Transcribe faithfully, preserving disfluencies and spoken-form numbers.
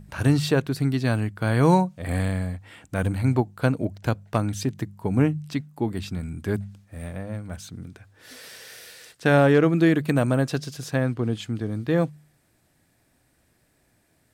다른 씨앗도 생기지 않을까요? 에, 나름 행복한 옥탑방 시트콤을 찍고 계시는 듯. 에, 맞습니다. 자, 여러분도 이렇게 나만의 차차차 사연 보내주시면 되는데요.